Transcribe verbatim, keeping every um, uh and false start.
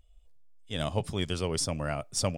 you know, hopefully there's always somewhere out, someone